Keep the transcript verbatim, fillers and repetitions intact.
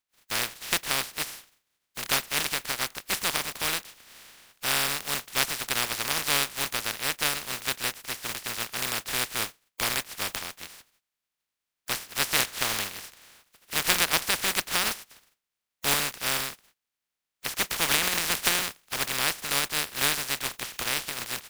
weil Fetthaus ist ein ganz ähnlicher Charakter, ist noch auf dem College ähm, und weiß nicht so genau, was er machen soll, wohnt bei seinen Eltern und wird letztlich so ein bisschen so ein Animateur für Bar-Mitzvah-Partys. Was, was sehr charming ist. In dem Film wird auch sehr viel getanzt und ähm, es gibt Probleme in diesem Film, aber die meisten Leute lösen sie durch Gespräche und sind